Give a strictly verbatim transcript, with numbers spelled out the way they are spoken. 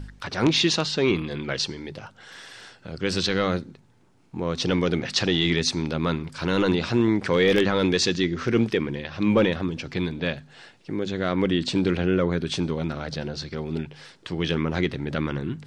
가장 시사성이 있는 말씀입니다. 그래서 제가 뭐 지난번에도 몇 차례 얘기를 했습니다만 가난한 이 한 교회를 향한 메시지 흐름 때문에 한 번에 하면 좋겠는데 뭐 제가 아무리 진도를 하려고 해도 진도가 나가지 않아서 오늘 두 구절만 하게 됩니다만은